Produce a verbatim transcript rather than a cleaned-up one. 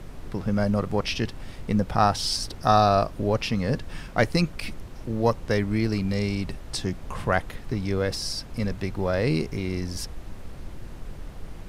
people who may not have watched it in the past are watching it. I think what they really need to crack the U S in a big way is